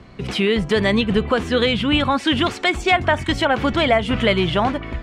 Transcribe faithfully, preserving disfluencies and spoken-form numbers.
Tueuse donne à Nick de quoi se réjouir en ce jour spécial parce que sur la photo, elle ajoute la légende